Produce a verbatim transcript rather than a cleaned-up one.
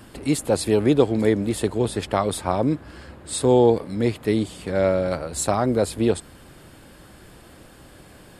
ist, dass wir wiederum eben diese großen Staus haben, so möchte ich äh, sagen, dass wir